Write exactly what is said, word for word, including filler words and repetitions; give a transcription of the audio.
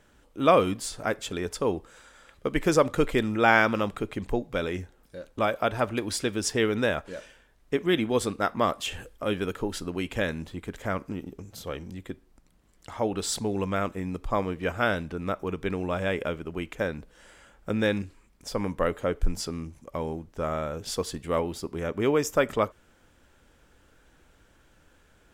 Loads, actually, at all. But because I'm cooking lamb and I'm cooking pork belly, yeah. like I'd have little slivers here and there. Yeah. It really wasn't that much over the course of the weekend. You could count, sorry, you could hold a small amount in the palm of your hand, and that would have been all I ate over the weekend. And then someone broke open some old uh, sausage rolls that we had. We always take like